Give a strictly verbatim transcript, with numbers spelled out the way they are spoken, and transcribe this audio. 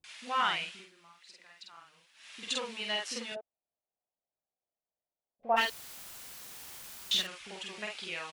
Why? He remarked to Gaetano. You told me that Signor Quite of Porto Vecchio.